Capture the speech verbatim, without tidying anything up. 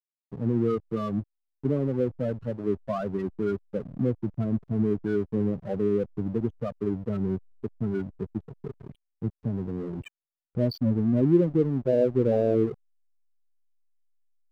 anywhere from, you know, on the low side, probably five acres, but most of the time ten acres, and all the way up to the biggest property we've done is six hundred fifty-six acres. It's kind of the range. Fascinating. Now, you don't get involved at all